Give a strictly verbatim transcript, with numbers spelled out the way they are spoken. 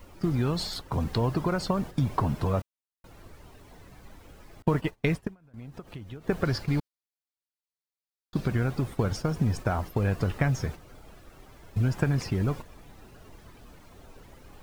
tu Dios con todo tu corazón y con toda tu mente. Porque este mandamiento que yo te prescribo no es superior a tus fuerzas ni está fuera de tu alcance. No está en el cielo.